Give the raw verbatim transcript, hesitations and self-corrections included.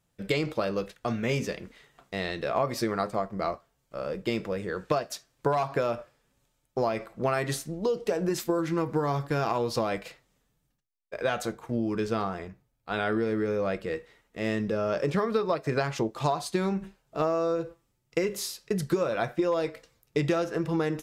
gameplay looked amazing. And uh, obviously we're not talking about uh, gameplay here, but Baraka, like, when I just looked at this version of Baraka, I was like, that's a cool design, and I really, really like it. And uh, in terms of, like, his actual costume, uh, it's, it's good. I feel like it does implement